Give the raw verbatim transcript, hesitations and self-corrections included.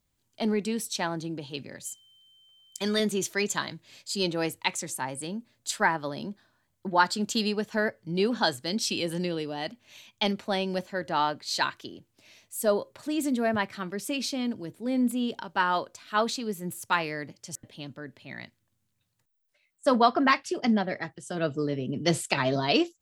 and reduce challenging behaviors. In Lindsay's free time, she enjoys exercising, traveling, watching T V with her new husband, she is a newlywed, and playing with her dog, Shocky. So please enjoy my conversation with Lindsay about how she was inspired to be a pampered parent. So welcome back to another episode of Living the Sky Life.